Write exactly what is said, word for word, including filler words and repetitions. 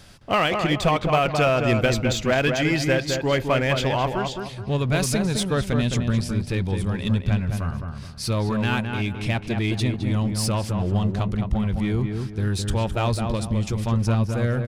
All right, can you talk about uh, the investment strategies that Scroy Financial offers? Well, the best thing that Scroy Financial brings to the table is we're an independent firm. So we're not a captive agent. We don't sell from a one company point of view. There's twelve thousand plus mutual funds out there.